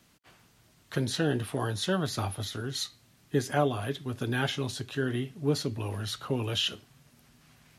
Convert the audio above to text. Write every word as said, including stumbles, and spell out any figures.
Concerned Foreign Service Officers is allied with the National Security Whistleblowers Coalition.